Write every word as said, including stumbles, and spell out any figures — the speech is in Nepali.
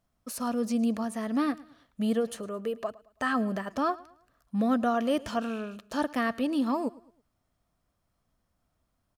सरोजिनी बजारमा मेरो छोरो बेपत्ता हुँदा त म डरले थरथर कापेँ नि हौ।